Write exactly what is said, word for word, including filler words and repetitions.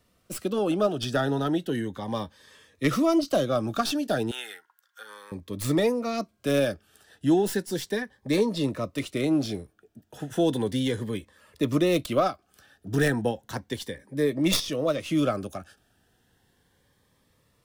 ですけど、今の時代の波というか、まあ、エフワン 自体が昔みたいに、うんと図面があって、溶接して、で、エンジン買ってきて、エンジン、フォードの ディーエフブイ。で、ブレーキは、ブレンボ買ってきて。で、ミッションはヒューランドから。